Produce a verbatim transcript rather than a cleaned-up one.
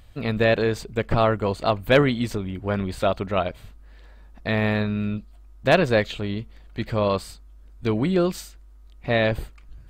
and that is the car goes up very easily when we start to drive. And that is actually because the wheels have